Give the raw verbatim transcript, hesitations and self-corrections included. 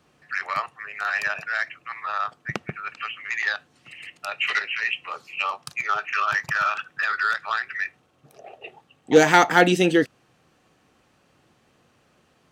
pretty well. I mean, I uh, interact with them uh, because of social media, uh, Twitter and Facebook. So, you know, I feel like uh, they have a direct line to me. Yeah, how how do you think you're